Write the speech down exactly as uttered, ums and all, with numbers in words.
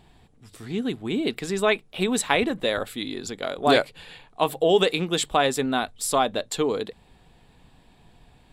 really weird because he's like, he was hated there a few years ago. Like, yeah. of all the English players in that side that toured,